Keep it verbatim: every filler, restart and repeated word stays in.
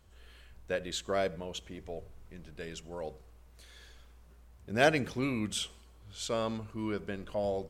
that describe most people in today's world. And that includes some who have been called